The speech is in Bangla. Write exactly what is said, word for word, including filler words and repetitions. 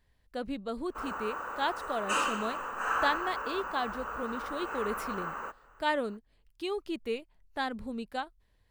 কভি বহু থিতে কাজ করার সময় তান্না এই কার্যক্রমে সই করেছিলেন, কারণ 'কিঁউকি'তে তাঁর ভূমিকা